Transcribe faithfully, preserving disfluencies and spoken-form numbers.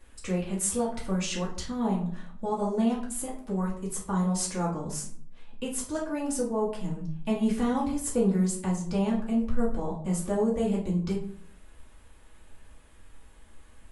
Straight had slept for a short time while the lamp set forth its final struggles. Its flickerings awoke him, and he found his fingers as damp and purple as though they had been dipped